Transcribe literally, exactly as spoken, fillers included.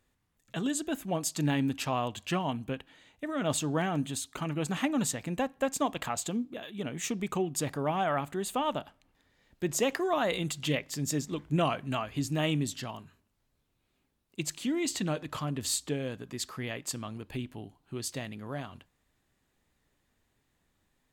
Elizabeth wants to name the child John, but everyone else around just kind of goes, "Now, hang on a second, that, that's not the custom. You know, should be called Zechariah after his father." But Zechariah interjects and says, "Look, no, no, his name is John." It's curious to note the kind of stir that this creates among the people who are standing around.